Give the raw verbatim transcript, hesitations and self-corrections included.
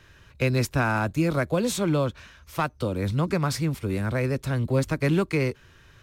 en esta tierra. ¿Cuáles son los factores, ¿no?, que más influyen a raíz de esta encuesta? ¿Qué es lo que